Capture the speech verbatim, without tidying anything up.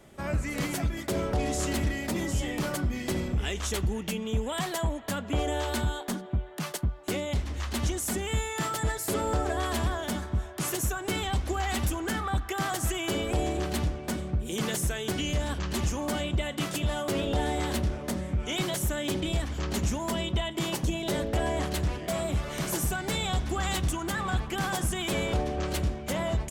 haichagui ni wala ukabila, hey, jinsia wala sura. Sasa ni ya kwetu na makazi, inasaidia kujua idadi kila wilaya, inasaidia kujua idadi kila kaya. Hey, sasa ni ya kwetu na makazi.